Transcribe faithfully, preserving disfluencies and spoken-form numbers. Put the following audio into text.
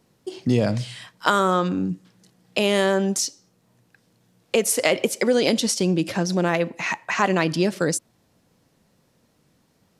Yeah. Um, and it's it's really interesting because when I ha- had an idea for a